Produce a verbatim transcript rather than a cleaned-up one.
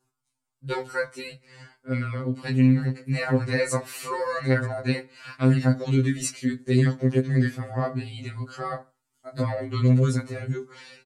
d'emprunter euh, auprès d'une marque néerlandaise, un florin néerlandais, avec un cours de devise qui est d'ailleurs complètement défavorable, et il évoquera dans de nombreuses interviews